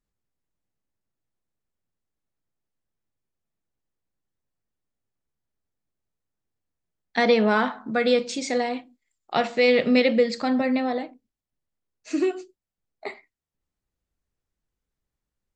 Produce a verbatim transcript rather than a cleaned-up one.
अरे वाह, बड़ी अच्छी सलाह है। और फिर मेरे बिल्स कौन भरने वाला है?